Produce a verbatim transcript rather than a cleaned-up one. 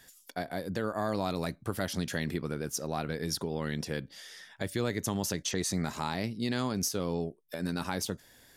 I, I, there are a lot of like professionally trained people that that's a lot of it is goal oriented. I feel like it's almost like chasing the high, you know, and so and then the high starts